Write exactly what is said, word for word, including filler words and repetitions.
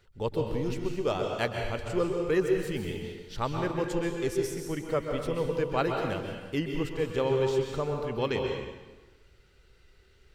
গত বৃহস্পতিবার এক ভার্চুয়াল প্রেস ব্রিফিংয়ে সামনের বছরের এসএসসি পরীক্ষা পেছানো হতে পারে কিনা এই প্রশ্নের জবাবে শিক্ষামন্ত্রী বলেন,